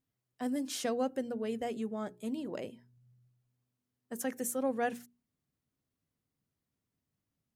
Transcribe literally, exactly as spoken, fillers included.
and then show up in the way that you want anyway. It's like this little red